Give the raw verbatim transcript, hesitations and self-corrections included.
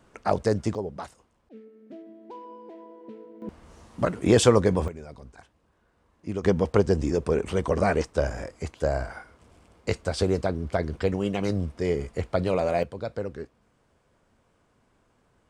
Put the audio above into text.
auténtico bombazo. Bueno, y eso es lo que hemos venido a contar. Y lo que hemos pretendido, pues, recordar esta, esta, esta serie tan, tan genuinamente española de la época, pero que